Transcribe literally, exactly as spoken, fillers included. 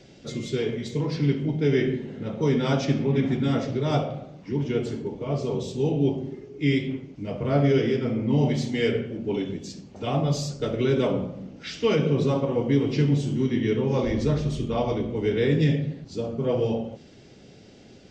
Su se istrošili putevi na koji način voditi naš grad, Đurđevac je pokazao slogu i napravio je jedan novi smjer u politici. Danas, kad gledamo što je to zapravo bilo, čemu su ljudi vjerovali i zašto su davali povjerenje, zapravo